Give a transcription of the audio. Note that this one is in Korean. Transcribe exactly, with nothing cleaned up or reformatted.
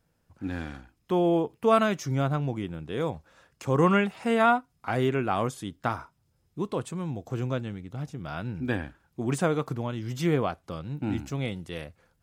네. 또, 또 하나의 중요한 항목이 있는데요. 결혼을 해야 아이를 낳을 수 있다. 이것도 어쩌면 뭐 고정관념이기도 하지만 네. 우리 사회가 그동안에 유지해왔던 음. 일종의 이제